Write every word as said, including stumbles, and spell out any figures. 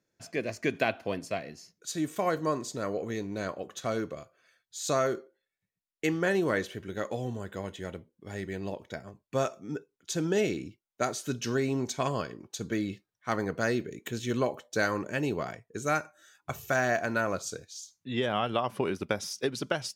That's good. That's good dad points, that is. So you're five months now. What are we in now? October. So in many ways, people go, oh my God, you had a baby in lockdown. But to me, that's the dream time to be having a baby because you're locked down anyway. Is that a fair analysis? Yeah, I, I thought it was the best. It was the best